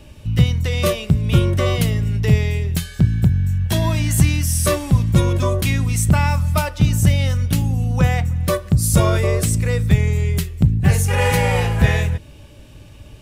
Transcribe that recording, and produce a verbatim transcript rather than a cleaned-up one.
Tentem me entender, pois isso tudo que eu estava dizendo é só escrever.